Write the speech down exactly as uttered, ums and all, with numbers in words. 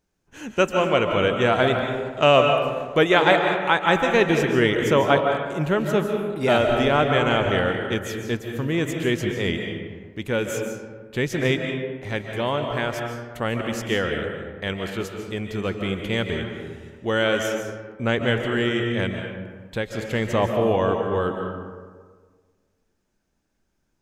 That's one way to put it. Yeah, I mean, um, but yeah, I, I, I think I disagree. So, I, in terms of yeah. uh, the odd man out here, it's it's for me, it's Jason eight because Jason eight had gone past trying to be scary and was just into like being campy, whereas Nightmare three and Texas Chainsaw four were